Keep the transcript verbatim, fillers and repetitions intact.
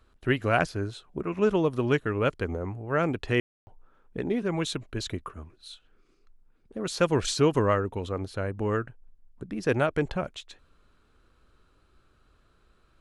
Three glasses, with a little of the liquor left in them, were on the table, and near them were some biscuit crumbs. There were several silver articles on the sideboard, but these had not been touched.